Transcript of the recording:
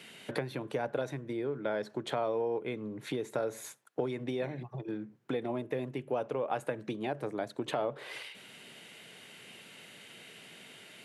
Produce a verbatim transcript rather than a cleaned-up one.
Una canción que ha trascendido, la he escuchado en fiestas hoy en día, en el pleno veinte veinticuatro, hasta en piñatas la he escuchado.